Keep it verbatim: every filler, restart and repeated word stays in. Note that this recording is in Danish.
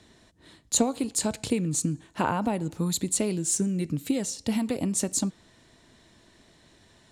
Thorkild Todd Clemensen har arbejdet på hospitalet siden nitten firs, da han blev ansat som